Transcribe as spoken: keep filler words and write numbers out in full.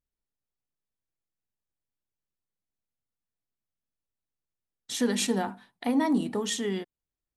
是的，是的。哎，那你都是